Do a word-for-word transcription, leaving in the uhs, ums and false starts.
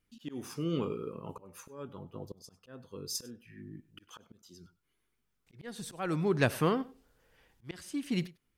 qui est au fond, euh, encore une fois, dans, dans, dans un cadre, celle du, du pragmatisme. Eh bien, ce sera le mot de la fin. Merci Philippe.